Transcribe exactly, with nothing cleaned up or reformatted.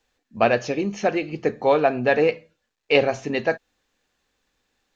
Baratzegintzari egiteko landare errazenetako